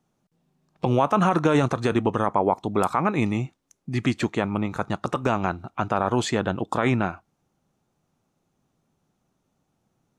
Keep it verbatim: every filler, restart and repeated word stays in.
Penguatan harga yang terjadi beberapa waktu belakangan ini dipicu kian meningkatnya ketegangan antara Rusia dan Ukraina.